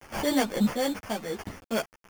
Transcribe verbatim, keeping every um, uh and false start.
of insurance coverage for